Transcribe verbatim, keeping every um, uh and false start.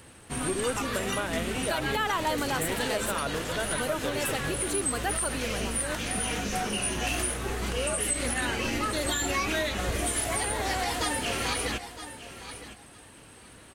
गुरुची महिमा एवढी आहे. कंटाळा आलाय मला असं जगायचं. बरं होण्यासाठी तुझी मदत हवी आहे मला.